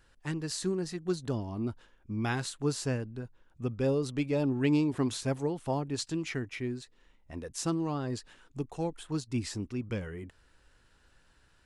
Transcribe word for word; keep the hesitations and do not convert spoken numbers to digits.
and as soon as it was dawn, Mass was said, the bells began ringing from several far-distant churches, and at sunrise the corpse was decently buried.